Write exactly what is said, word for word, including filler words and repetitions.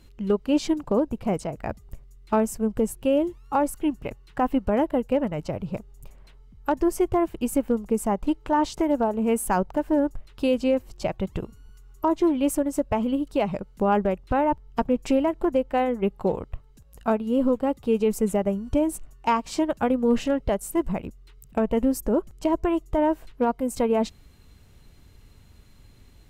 Location को दिखाया जाएगा और इस फिल्म का स्केल और स्क्रीन प्ले काफी बड़ा करके बनाई जा रही है। और दूसरी तरफ इसी फिल्म के साथ ही क्लैश देने वाले है साउथ का फिल्म के जी एफ चैप्टर टू, और जो रिलीज होने से पहले ही किया है वर्ल्ड वाइड पर अपने ट्रेलर को देखकर रिकॉर्ड। और ये होगा के जी एफ से ज्यादा इंटेंस एक्शन और इमोशनल टच से भरी। और दोस्तों, जहाँ पर एक तरफ रॉकिंग स्टार यश